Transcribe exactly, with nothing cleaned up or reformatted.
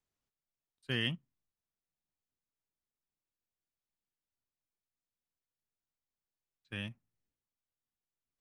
Sí. Sí.